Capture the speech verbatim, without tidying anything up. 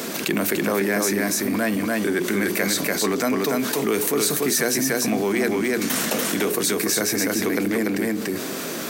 que no ha afectado ya hace, hace un año, un año desde el primer caso. Por lo tanto, Por lo tanto los esfuerzos que se hacen como gobierno, gobierno y los esfuerzos que se hacen aquí localmente,